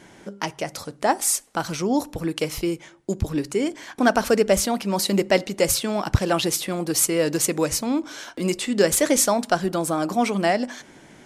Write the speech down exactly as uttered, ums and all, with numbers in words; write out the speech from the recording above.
à quatre tasses par jour pour le café ou pour le thé. On a parfois des patients qui mentionnent des palpitations après l'ingestion de ces, de ces boissons. Une étude assez récente parue dans un grand journal